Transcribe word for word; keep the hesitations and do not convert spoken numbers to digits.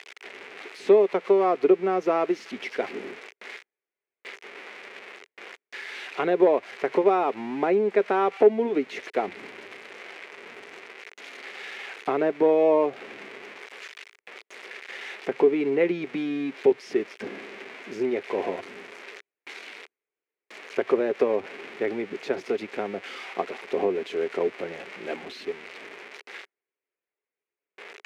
Co taková drobná závistička? A nebo taková malinkatá pomluvička? A nebo takový nelíbý pocit z někoho? Takové to, jak my často říkáme, a tak tohohle člověka úplně nemusím.